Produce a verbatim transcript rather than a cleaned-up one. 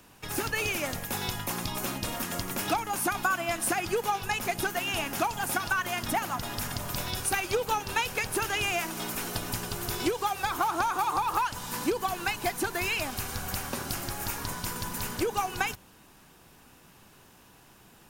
To the end. Go to somebody and say, you gonna make it to the end. Go to somebody and tell them. Say, you gonna make it to the end. You gonna, ho, ho, ho, ho, ho. You gonna make it to the end. You gonna make